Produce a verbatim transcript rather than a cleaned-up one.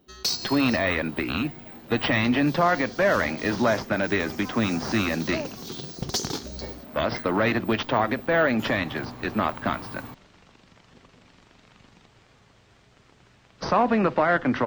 Between A and B, the change in target bearing is less than it is between C and D. Thus, the rate at which target bearing changes is not constant. Solving the fire control